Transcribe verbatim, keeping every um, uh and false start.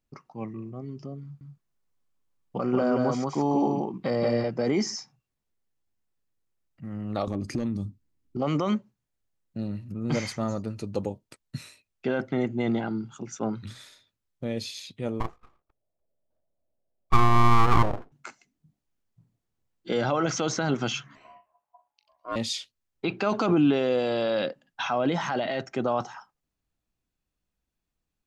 نيويورك ولا لندن ولا ولا موسكو؟ موسكو؟ آه باريس. مم، لا غلط، لندن. لندن. مم، لندن اسمها مدينة الضباب. كده اتنين اتنين يا عم، خلصان. ماشي يلا. إيه هقول لك سؤال سهل فشخ. ماشي. ايه الكوكب اللي حواليه حلقات كده واضحة؟